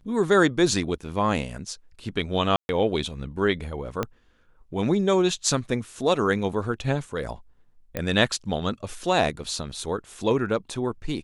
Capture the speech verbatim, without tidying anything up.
We were very busy with the viands, keeping one eye always on the brig, however, when we noticed something fluttering over her taffrail, and the next moment a flag of some sort floated up to her peak.